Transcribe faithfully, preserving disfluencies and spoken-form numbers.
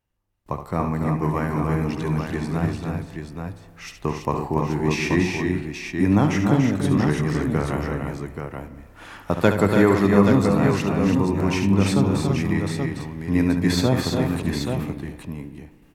Пока мы не бываем вынуждены признать, признать, что по ходу вещей и наш конец уже не за горами. А так как я уже давно знаю, что мне было очень досадно умереть, не написав этой книги,